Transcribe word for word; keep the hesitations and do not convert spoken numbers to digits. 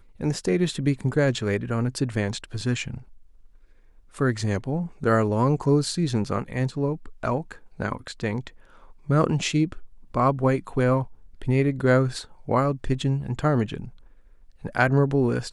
and the state is to be congratulated on its advanced position. For example, there are long closed seasons on antelope, elk, now extinct, mountain sheep, bobwhite quail, pinnated grouse, wild pigeon, and ptarmigan, an admirable list